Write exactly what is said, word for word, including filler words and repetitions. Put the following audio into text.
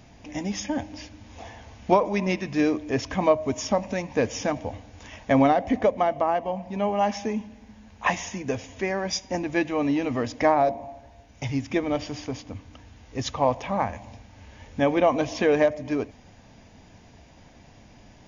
any sense. What we need to do is come up with something that's simple. And when I pick up my Bible, you know what I see? I see the fairest individual in the universe, God, and he's given us a system. It's called tithe. Now, we don't necessarily have to do it